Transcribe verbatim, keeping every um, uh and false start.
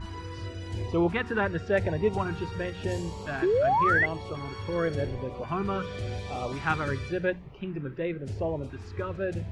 So we'll get to that in a second. I did want to just mention that I'm here at Armstrong Auditorium in Edmond, Oklahoma. Uh, we have our exhibit, Kingdom of David and Solomon Discovered.